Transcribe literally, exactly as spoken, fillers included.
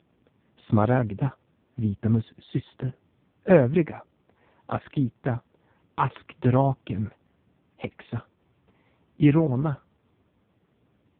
Smaragda, Vitamus syster. Övriga, Askita, Askdraken, häxa. Irona,